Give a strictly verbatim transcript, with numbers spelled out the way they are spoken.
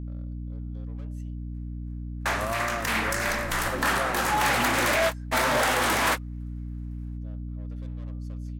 الرومانسي. ده هو ده فيلم ولا مسلسل؟